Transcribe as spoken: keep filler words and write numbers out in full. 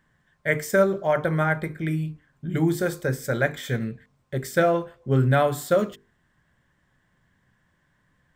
Excel automatically loses the selection. Excel will now search